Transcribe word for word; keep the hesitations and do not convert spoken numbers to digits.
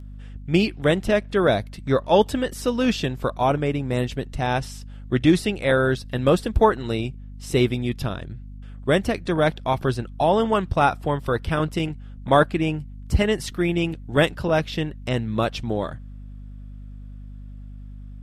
Meet Rentec Direct, your ultimate solution for automating management tasks, reducing errors, and most importantly, saving you time. Rentec Direct offers an all-in-one platform for accounting, marketing, tenant screening, rent collection, and much more.